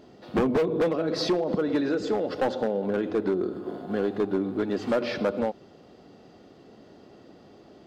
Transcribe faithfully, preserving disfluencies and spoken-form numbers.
Bonne, bonne, bonne réaction après l'égalisation. Je pense qu'on méritait de, méritait de gagner ce match maintenant.